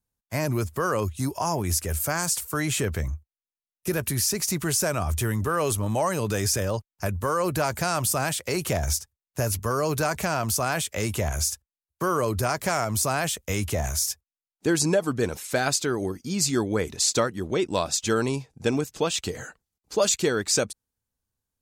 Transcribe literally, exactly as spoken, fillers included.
And with Burrow, you always get fast, free shipping. Get up to sixty percent off during Burrow's Memorial Day sale at burrow.com slash ACAST. That's burrow.com slash ACAST. burrow.com slash ACAST. There's never been a faster or easier way to start your weight loss journey than with PlushCare. PlushCare accepts